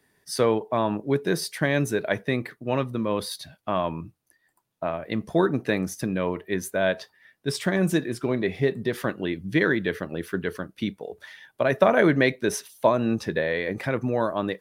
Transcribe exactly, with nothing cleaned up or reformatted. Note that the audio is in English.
So um, with this transit, I think one of the most um, uh, important things to note is that this transit is going to hit differently, very differently for different people. But I thought I would make this fun today and kind of more on the